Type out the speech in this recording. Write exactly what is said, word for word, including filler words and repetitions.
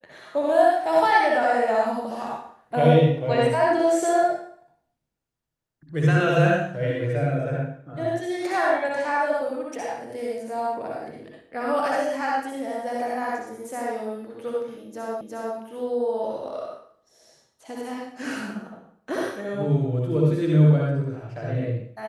我们要换一个导演聊，好不好？可以。韦斯安德森。韦斯安德森，可以，韦斯安德森。因为最近看了一个他的回顾展的电影资料馆里面，然后而且他之前在戛纳主竞赛有一部作品叫叫做，猜猜。我我我最近没有关注他啥电影。